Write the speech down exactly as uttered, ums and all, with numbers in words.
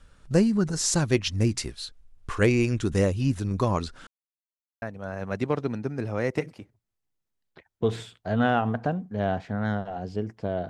They were the savage natives, praying to their heathen gods. يعني ما ما دي برضو من ضمن الهوايات. تحكي بص انا عامه عشان انا عزلت